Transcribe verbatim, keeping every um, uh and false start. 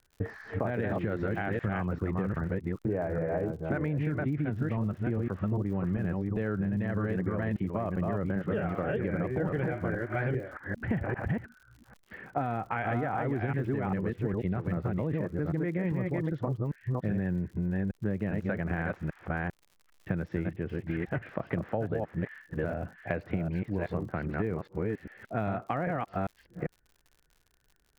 That is just astronomically different. Yeah, yeah, yeah. That means your defense is on the field for forty-one minutes. They're never going to go and keep up, and you're eventually going to start giving up. They're going to have Uh, I, I, yeah, I was interested when it was fourteen nothing. I was like, holy shit, this is going to be a game. Let's watch this one. And then, and then again, second half, fact, Tennessee just be fucking folded, uh, as teams will sometimes do. Uh, all right, uh,